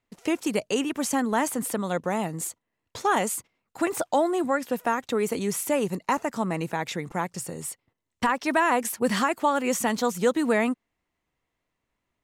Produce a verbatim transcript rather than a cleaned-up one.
fifty to eighty percent less than similar brands. Plus, Quince only works with factories that use safe and ethical manufacturing practices. Pack your bags with high-quality essentials you'll be wearing